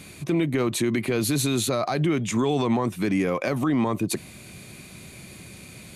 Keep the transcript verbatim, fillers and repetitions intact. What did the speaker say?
them to go to because this is uh, I do a drill of the month video every month. It's a